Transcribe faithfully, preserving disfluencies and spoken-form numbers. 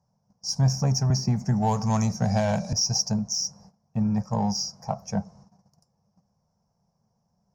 Smith later received reward money for her assistance in Nichols' capture.